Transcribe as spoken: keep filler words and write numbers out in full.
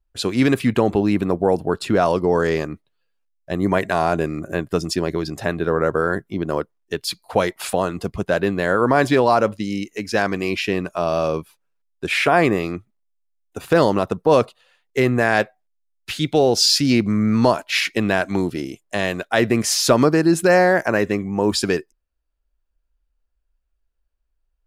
So even if you don't believe in the World War Two allegory, and and you might not, and, and it doesn't seem like it was intended or whatever, even though it, it's quite fun to put that in there. It reminds me a lot of the examination of The Shining, the film, not the book, in that people see much in that movie. And I think some of it is there, and I think most of it